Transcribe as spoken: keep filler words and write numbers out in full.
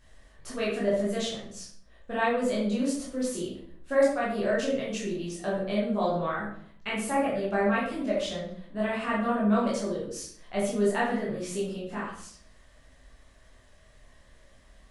to wait for the physicians, but I was induced to proceed, first by the urgent entreaties of M. Valdemar, and secondly by my conviction that I had not a moment to lose, as he was evidently sinking fast.